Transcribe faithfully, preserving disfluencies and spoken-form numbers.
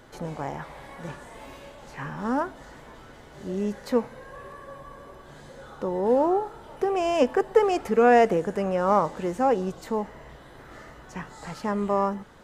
주는 거예요. 네. 자, 이 초. 또 뜸이 끝뜸이 들어야 되거든요. 그래서 이 초. 자, 다시 한번